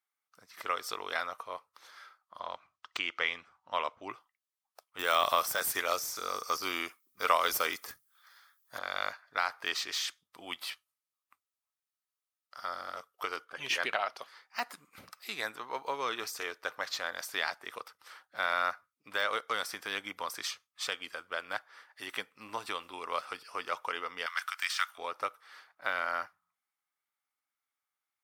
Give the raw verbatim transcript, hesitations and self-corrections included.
egyik rajzolójának a, a képein alapul. Ugye a, a Cecil az, az ő rajzait e, lát, és, és úgy e, kötöttek. Inspirálta. Ilyen. Hát igen, valahogy összejöttek megcsinálni ezt a játékot. E, de olyan szinten, hogy a Gibbons is segített benne. Egyébként nagyon durva, hogy, hogy akkoriban milyen megkötések voltak. E,